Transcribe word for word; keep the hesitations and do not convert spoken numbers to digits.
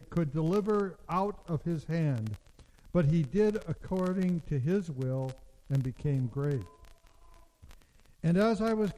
could deliver out of his hand, but he did according to his will and became great. And as I was